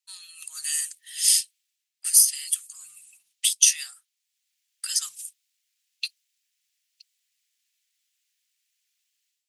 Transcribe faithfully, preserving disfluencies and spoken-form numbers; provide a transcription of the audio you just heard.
그런 거는 글쎄 조금 비추야. 그래서